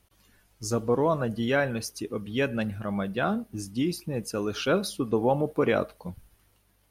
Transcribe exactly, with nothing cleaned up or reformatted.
Заборона діяльності об'єднань громадян здійснюється лише в судовому порядку.